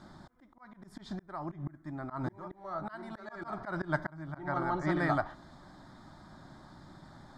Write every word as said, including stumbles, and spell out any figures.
Decision ಇದ್ರೆ ಅವ್ರಿಗೆ ಬಿಡ್ತೀನಿ ನಾನು. ನಾನಿಲ್ಲ ಕರೆದಿಲ್ಲ ಕರೆದಿಲ್ಲ ಇಲ್ಲ ಇಲ್ಲ